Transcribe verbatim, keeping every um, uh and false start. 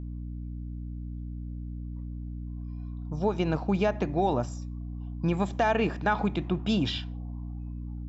Вове, нахуя ты голос? Не во-вторых, нахуй ты тупишь?